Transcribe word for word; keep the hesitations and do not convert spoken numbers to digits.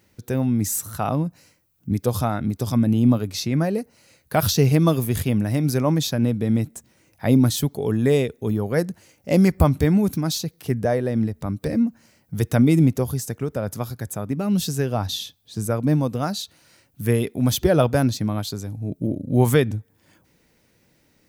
יותר מסחר מתוך, ה, מתוך המניעים הרגשיים האלה, כך שהם מרוויחים, להם זה לא משנה באמת האם השוק עולה או יורד, הם יפמפמו את מה שכדאי להם לפמפם, ותמיד מתוך הסתכלות על הטווח הקצר. דיברנו שזה רעש, שזה הרבה מאוד רעש, והוא משפיע על הרבה אנשים הרעש הזה, הוא, הוא, הוא עובד.